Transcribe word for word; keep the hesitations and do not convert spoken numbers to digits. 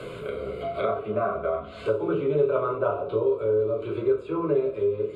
raffinata. Da come ci viene tramandato, eh, l'amplificazione è